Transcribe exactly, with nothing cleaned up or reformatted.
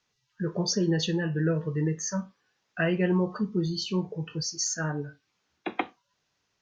Le Conseil national de l'ordre des médecins a également pris position contre ces salles.